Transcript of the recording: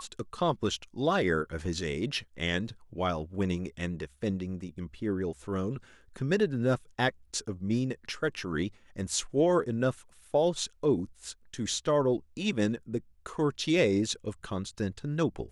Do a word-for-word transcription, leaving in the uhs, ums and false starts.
most accomplished liar of his age, and, while winning and defending the imperial throne, committed enough acts of mean treachery and swore enough false oaths to startle even the courtiers of Constantinople.